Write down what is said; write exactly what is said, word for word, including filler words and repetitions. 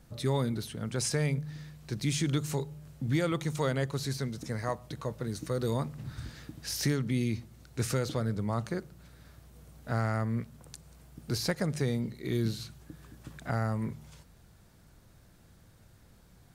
Your industry. I'm just saying that you should look for, we are looking for an ecosystem that can help the companies further on, still be the first one in the market. Um, the second thing is, um,